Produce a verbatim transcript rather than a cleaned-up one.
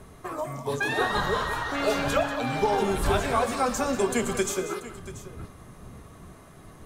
어, 진짜? 이거 아직 아직 안 찾는데 어떻게 그때 치는?